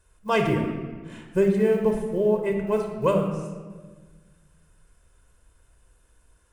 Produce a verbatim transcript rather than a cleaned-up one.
My dear, the year before it was worse.